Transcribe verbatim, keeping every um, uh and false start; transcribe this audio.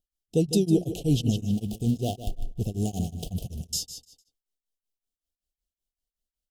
They do occasionally make things up with alarming campaigns.